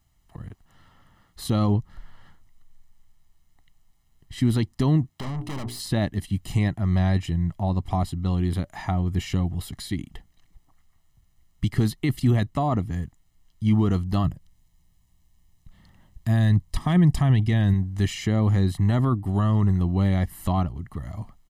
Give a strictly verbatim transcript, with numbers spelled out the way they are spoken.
for it. So she was like, don't don't get upset if you can't imagine all the possibilities of how the show will succeed. Because if you had thought of it, you would have done it. And time and time again, the show has never grown in the way I thought it would grow.